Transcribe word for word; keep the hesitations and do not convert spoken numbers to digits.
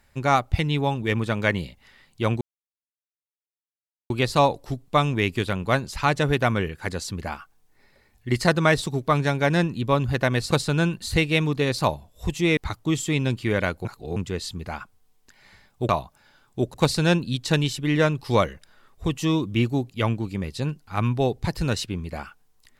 페니 웡 외무장관이 영국에서 국방외교장관 사자회담을 가졌습니다. 리차드 말스 국방장관은 이번 회담에서 포커스는 세계 무대에서 호주에 바꿀 수 있는 기회라고 강조했습니다. 오커스는 이천이십일 년 구월 호주, 미국, 영국이 맺은 안보 파트너십입니다.